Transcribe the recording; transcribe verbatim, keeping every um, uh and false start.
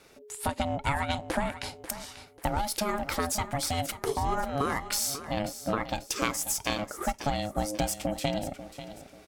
Fucking arrogant prick. The Roast Town concept received poor marks in market tests and quickly was discontinued.